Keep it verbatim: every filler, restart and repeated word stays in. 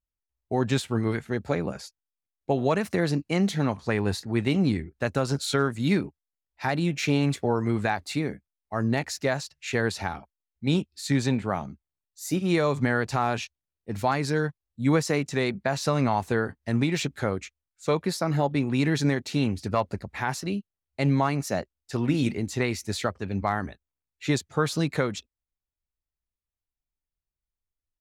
or just remove it from your playlist. But what if there's an internal playlist within you that doesn't serve you? How do you change or remove that tune? Our next guest shares how. Meet Susan Drumm, C E O of Meritage, advisor, U S A Today bestselling author, and leadership coach focused on helping leaders and their teams develop the capacity and mindset to lead in today's disruptive environment. She has personally coached